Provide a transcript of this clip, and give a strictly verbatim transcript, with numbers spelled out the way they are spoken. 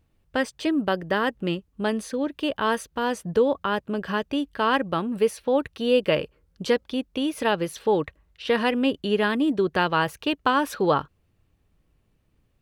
पश्चिम Baghdad में मंसूर के आसपास दो आत्मघाती कार बम विस्फोट किए गए, जबकि तीसरा विस्फोट शहर में ईरानी दूतावास के पास हुआ।